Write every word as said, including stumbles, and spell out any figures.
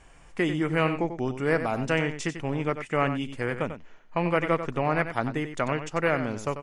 이 회원국 모두의 만장일치 동의가 필요한 이 계획은 헝가리가 그동안의 반대 입장을 철회하면서